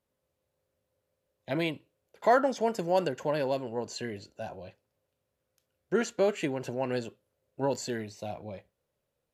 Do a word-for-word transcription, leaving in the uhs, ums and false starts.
I mean, the Cardinals wouldn't have won their twenty eleven World Series that way. Bruce Bochy wouldn't have won his World Series that way.